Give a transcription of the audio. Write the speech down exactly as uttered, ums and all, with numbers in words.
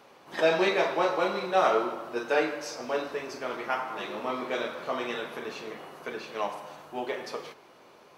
then we're going, when, when we know the dates and when things are going to be happening and when we're going to be coming in and finishing, finishing it off, we'll get in touch.